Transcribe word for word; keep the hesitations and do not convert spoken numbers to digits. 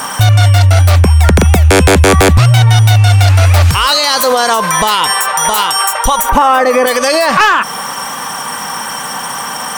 आ गया तुम्हारा बाप बाप फफाड़ के रख देंगे।